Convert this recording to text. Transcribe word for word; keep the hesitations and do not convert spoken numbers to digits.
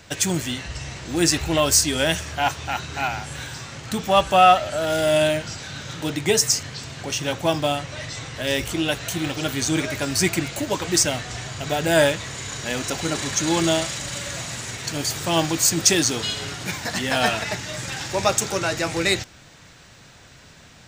chumvi uweze kula usio eh. Tupo hapa uh, God Guest kwa shida kwamba uh, kila kitu kinakwenda vizuri katika muziki mkubwa kabisa, na baadaye uh, utakwenda kutuona tunafahamu bado si mchezo. Yeah. Kwamba tuko na jambo letu.